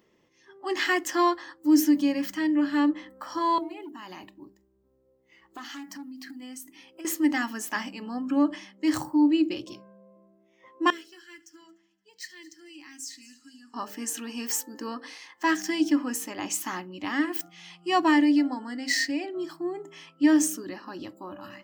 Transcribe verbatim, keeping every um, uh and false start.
اون حتی وضو گرفتن رو هم کامل بلد بود و حتی میتونست اسم دوازده امام رو به خوبی بگه. مهیا حتی یه چند تایی از شعرهای حافظ رو حفظ بود و وقتایی که حوصله‌اش سر میرفت یا برای مامانش شعر میخوند یا سوره های قرآن.